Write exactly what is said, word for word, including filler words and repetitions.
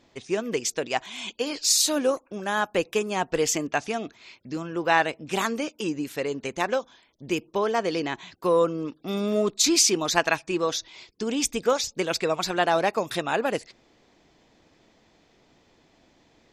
de historia. Es solo una pequeña presentación de un lugar grande y diferente. Te hablo de Pola de Lena, con muchísimos atractivos turísticos de los que vamos a hablar ahora con Gemma Álvarez.